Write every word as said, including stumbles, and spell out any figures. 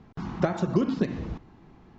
That's a good thing.